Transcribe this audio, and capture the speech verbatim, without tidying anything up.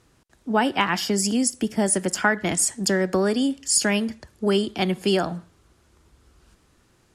White ash is used because of its hardness, durability, strength, weight, and feel.